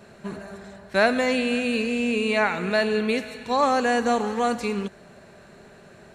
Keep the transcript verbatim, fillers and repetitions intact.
فمن يعمل مثقال ذرة